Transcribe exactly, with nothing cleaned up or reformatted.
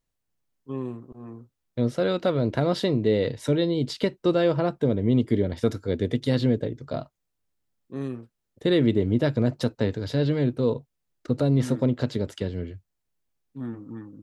うん、うん。でもそれを多分楽しんで、それにチケット代を払ってまで見に来るような人とかが出てき始めたりとか、うん、テレビで見たくなっちゃったりとかし始めると、途端にそこうん、に価値がつき始める。うん、うん。